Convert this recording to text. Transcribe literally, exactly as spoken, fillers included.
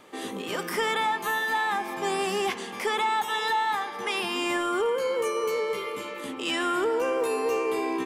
You could ever love me, could ever love me. You, you,